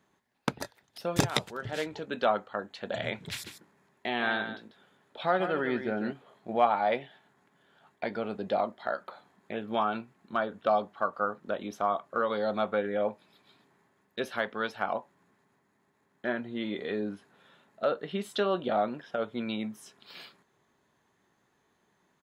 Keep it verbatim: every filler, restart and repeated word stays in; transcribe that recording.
So yeah, we're heading to the dog park today, and part of the reason why I go to the dog park is, one, my dog Parker that you saw earlier in the video is hyper as hell, and he is, uh, he's still young, so he needs